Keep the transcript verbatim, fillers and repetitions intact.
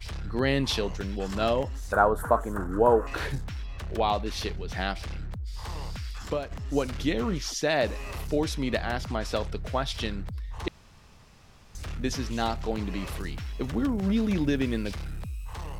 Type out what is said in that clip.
grandchildren will know that I was fucking woke while this shit was happening. But what Gary said forced me to ask myself the question, this is not going to be free. If we're really living in the